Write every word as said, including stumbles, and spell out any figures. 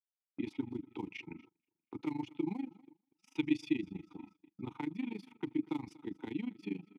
если быть точным, потому что мы с собеседником находились в капитанской каюте